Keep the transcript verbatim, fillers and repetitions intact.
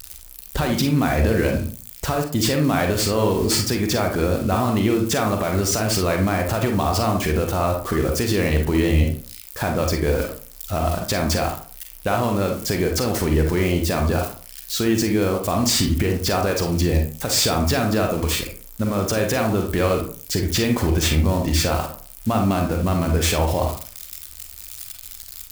他已经买的人，他以前买的时候是这个价格，然后你又降了百分之三十来卖，他就马上觉得他亏了。这些人也不愿意看到这个呃降价，然后呢，这个政府也不愿意降价，所以这个房企边夹在中间，他想降价都不行。那么在这样的比较这个艰苦的情况底下，慢慢的、慢慢的消化。